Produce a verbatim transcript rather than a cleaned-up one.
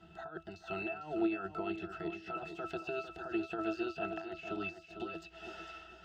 part, and so now we are going to create shutoff surfaces, parting surfaces, and actually split